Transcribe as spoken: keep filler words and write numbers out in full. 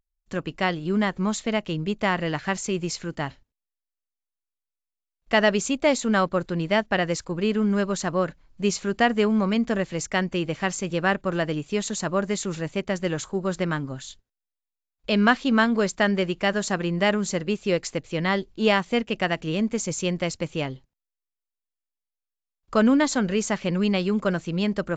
tropical y una atmósfera que invita a relajarse y disfrutar. Cada visita es una oportunidad para descubrir un nuevo sabor, disfrutar de un momento refrescante y dejarse llevar por el delicioso sabor de sus recetas de los jugos de mangos. En Maggi Mango están dedicados a brindar un servicio excepcional y a hacer que cada cliente se sienta especial. Con una sonrisa genuina y un conocimiento profundo